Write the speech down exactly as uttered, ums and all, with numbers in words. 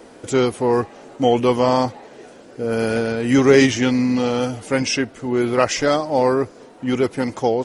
For Moldova, uh, Eurasian uh, friendship with Russia or European cause.